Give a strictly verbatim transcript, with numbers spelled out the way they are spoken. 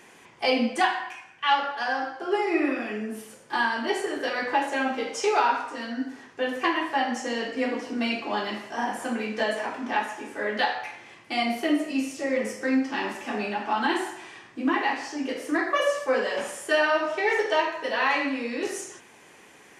A duck out of balloons. Uh, this is a request I don't get too often, but it's kind of fun to be able to make one if uh, somebody does happen to ask you for a duck. And since Easter and springtime is coming up on us, you might actually get some requests for this. So here's a duck that I use.